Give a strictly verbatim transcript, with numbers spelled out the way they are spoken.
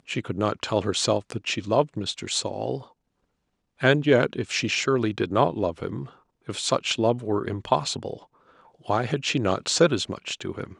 She could not tell herself that she loved Mister Saul. And yet, if she surely did not love him, if such love were impossible, why had she not said as much to him?